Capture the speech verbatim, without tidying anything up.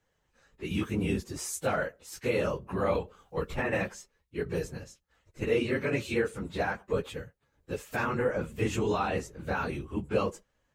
that you can use to start, scale, grow, or ten X your business. Today, you're going to hear from Jack Butcher, the founder of Visualize Value, who built